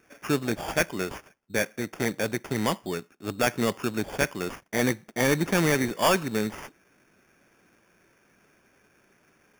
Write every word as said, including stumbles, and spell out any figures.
privilege checklist that they came that they came up with, the black male privilege checklist, and it, and every time we have these arguments,